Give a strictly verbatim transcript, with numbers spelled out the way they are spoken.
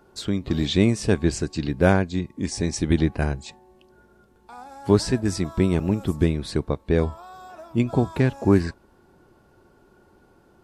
sua inteligência, versatilidade e sensibilidade. Você desempenha muito bem o seu papel em qualquer coisa